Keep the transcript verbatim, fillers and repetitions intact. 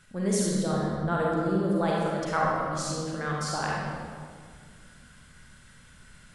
When this was done, not a gleam of light from the tower could be seen from outside.